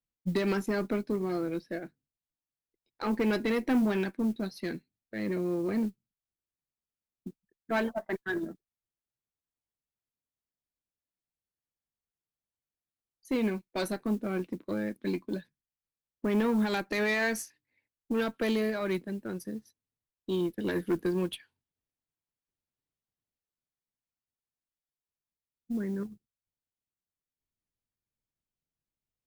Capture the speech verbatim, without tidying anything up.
demasiado perturbador, o sea, aunque no tiene tan buena puntuación, pero bueno, vale la pena verlo. Sí, no, pasa con todo el tipo de películas. Bueno, ojalá te veas una peli ahorita entonces y te la disfrutes mucho. Bueno.